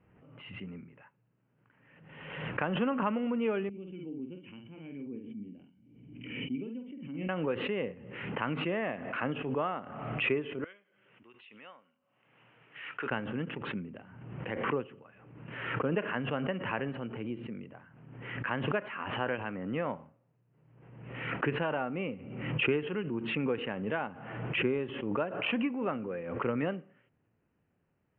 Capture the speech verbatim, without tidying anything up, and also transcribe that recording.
지진입니다. 간수는 감옥문이 열린 것을 보고서 자살하려고 했습니다. 이건 역시 당연한 것이 당시에 간수가 죄수를 놓치면 그 간수는 죽습니다. 백 퍼센트 죽어요. 그런데 간수한테는 다른 선택이 있습니다. 간수가 자살을 하면요, 그 사람이 죄수를 놓친 것이 아니라 죄수가 죽이고 간 거예요. 그러면